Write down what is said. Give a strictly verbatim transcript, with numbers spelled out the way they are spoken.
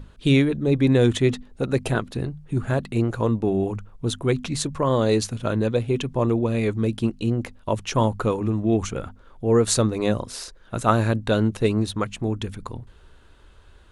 Here it may be noted that the captain, who had ink on board, was greatly surprised that I never hit upon a way of making ink of charcoal and water, or of something else, as I had done things much more difficult.